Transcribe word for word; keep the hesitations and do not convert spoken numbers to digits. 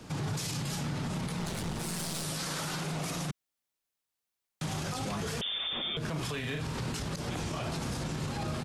That's wonderful. Completed.